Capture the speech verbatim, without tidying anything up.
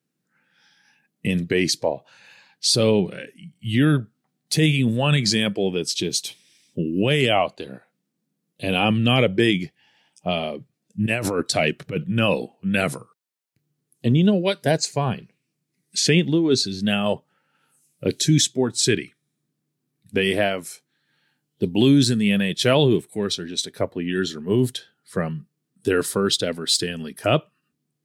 in baseball. So uh, you're taking one example that's just way out there. And I'm not a big uh, never type, but no, never. And you know what? That's fine. Saint Louis is now a two-sport city. They have the Blues in the N H L, who, of course, are just a couple of years removed from their first ever Stanley Cup.